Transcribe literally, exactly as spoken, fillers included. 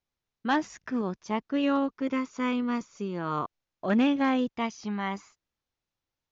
マスクを着用くださいますようお願いいたします。